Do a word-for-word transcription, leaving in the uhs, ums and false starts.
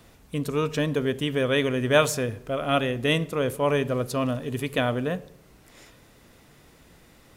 introducendo obiettivi e regole diverse per aree dentro e fuori dalla zona edificabile,